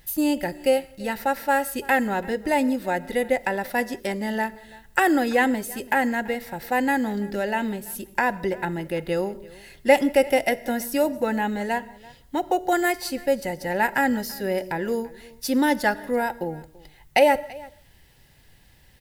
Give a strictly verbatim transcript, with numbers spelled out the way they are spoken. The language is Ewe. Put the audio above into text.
tie gake yafafa si anɔ abe blaenyi vɔ adre ɖe alafadzi ene la anɔ yame si ana be fafa nanɔ ŋdɔ la me si able ame geɖewo. Le ŋkeke etɔ̃ siwo gbɔna me la, mɔkpɔkpɔ na tsi ƒe dzadza la anɔ sue alo tsi madza kura o. Eya